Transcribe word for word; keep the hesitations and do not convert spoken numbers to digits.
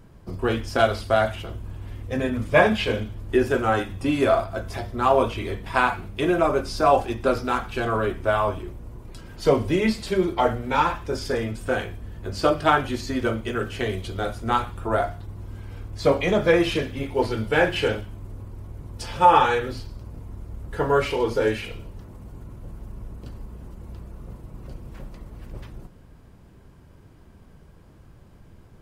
Great satisfaction. An invention is an idea, a technology, a patent. In and of itself, it does not generate value. So these two are not the same thing. And sometimes you see them interchanged, and that's not correct. So innovation equals invention times commercialization.